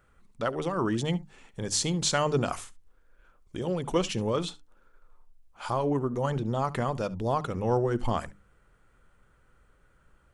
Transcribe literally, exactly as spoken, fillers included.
That was our reasoning, and it seemed sound enough. The only question was how we were going to knock out that block of Norway pine.